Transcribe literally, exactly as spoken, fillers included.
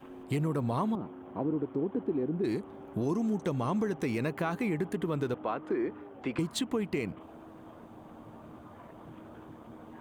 என்னோட மாமா அவரோட தோட்டத்திலிருந்து ஒரு மூட்டை மாம்பழத்தை எனக்காக எடுத்துட்டு வந்ததை பார்த்து திகைச்சு போயிட்டேன்.